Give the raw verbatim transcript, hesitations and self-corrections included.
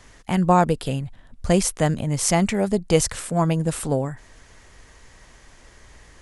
and Barbicane placed them in the center of the disc forming the floor.